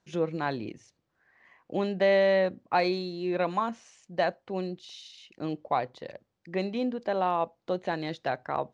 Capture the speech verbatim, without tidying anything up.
jurnalism, unde ai rămas de atunci încoace, gândindu-te la toți anii ăștia ca